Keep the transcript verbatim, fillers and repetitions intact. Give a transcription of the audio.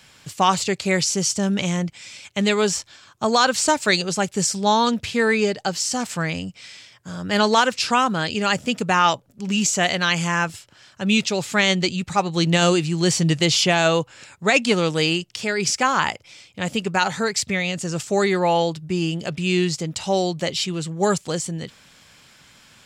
the foster care system, and and there was a lot of suffering. It was like this long period of suffering um, and a lot of trauma. You know, I think about Lisa, and I have a mutual friend that you probably know if you listen to this show regularly, Carrie Scott. You know, I think about her experience as a four-year-old being abused and told that she was worthless and that